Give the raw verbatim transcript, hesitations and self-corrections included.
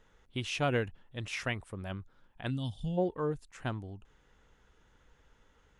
He shuddered and shrank from them, and the whole earth trembled.